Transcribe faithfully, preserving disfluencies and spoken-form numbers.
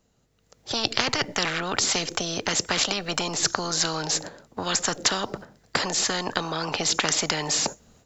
He added that road safety, especially within school zones, was the top concern among his residents.